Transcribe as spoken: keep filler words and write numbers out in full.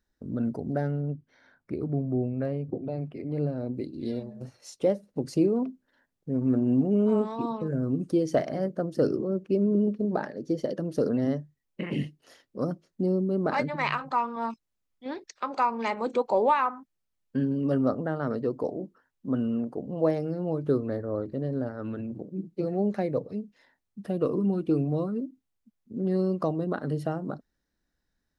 Mình cũng đang kiểu buồn buồn đây, cũng đang kiểu như là bị ờ, Ừ. stress một xíu. Rồi mình Ờ. muốn kiểu như là muốn chia sẻ tâm sự, kiếm kiếm bạn để chia sẻ tâm sự nè. Ủa, như mấy Ơ bạn. nhưng mà ông còn ờ, ừ? Ông còn làm ở chỗ cũ không? Ừ, mình vẫn đang làm ở chỗ cũ. Mình cũng quen với môi trường này rồi cho nên là mình cũng chưa muốn thay đổi thay đổi cái môi trường mới. Như còn mấy bạn thì sao bạn?